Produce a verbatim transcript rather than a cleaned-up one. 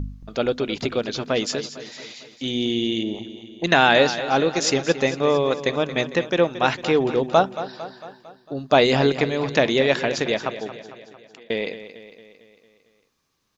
cuanto a lo turístico en esos países. Y, y nada, es algo que siempre tengo, tengo en mente, pero más que Europa, un país al que me gustaría viajar sería Japón. Eh,